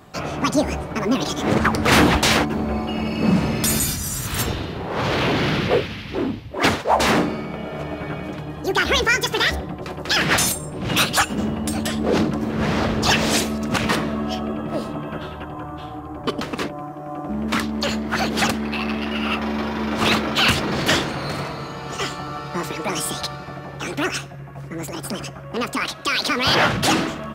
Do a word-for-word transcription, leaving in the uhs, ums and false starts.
Like you, I'm American. You got her involved just for that? All for Umbrella's sake. Umbrella. Almost let it slip. Enough talk. Die, comrade!